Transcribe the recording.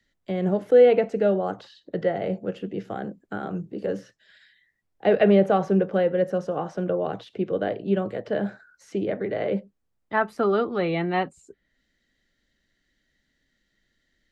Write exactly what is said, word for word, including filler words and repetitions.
and hopefully I get to go watch a day, which would be fun, um, because I, I mean, it's awesome to play, but it's also awesome to watch people that you don't get to see every day. Absolutely. And that's